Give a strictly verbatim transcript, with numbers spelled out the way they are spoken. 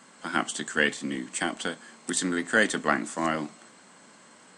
perhaps to create a new chapter, we simply create a blank file